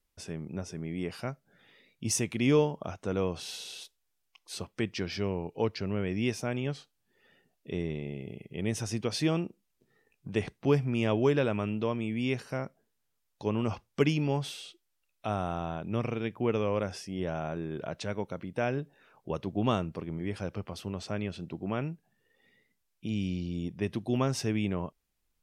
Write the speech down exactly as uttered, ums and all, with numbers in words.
nace, nace mi vieja, y se crió hasta los, sospecho yo, ocho, nueve, diez años eh, en esa situación. Después mi abuela la mandó a mi vieja con unos primos a, no recuerdo ahora si al, a Chaco Capital o a Tucumán, porque mi vieja después pasó unos años en Tucumán, y de Tucumán se vino